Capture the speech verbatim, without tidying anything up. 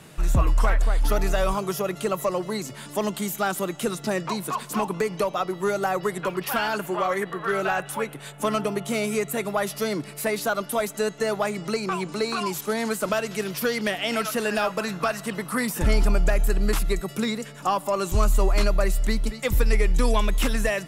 Swallow crack. Shorties out hungry, shorty killing for no reason. For no key slime, so the killers playing defense. Smoking big dope, I be real like Ricky. Don't be trying to for here, be real like tweaking. For no don't be can't hear taking white streaming. Say shot him twice, stood there while he bleeding. He bleeding, he screaming. Somebody get him treatment. Ain't no chilling out, but his bodies keep increasing. He ain't coming back to the mission get completed. All fall as one, so ain't nobody speaking. If a nigga do, I'ma kill his ass.